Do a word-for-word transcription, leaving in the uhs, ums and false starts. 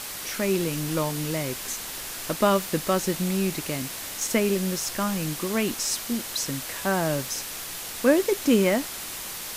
trailing long legs. Above, the buzzard mewed again, sailing the sky in great swoops and curves. "Where are the deer?"